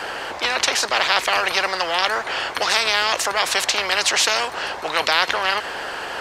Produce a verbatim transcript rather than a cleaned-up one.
You know, it takes about a half hour to get them in the water. We'll hang out for about fifteen minutes or so. We'll go back around.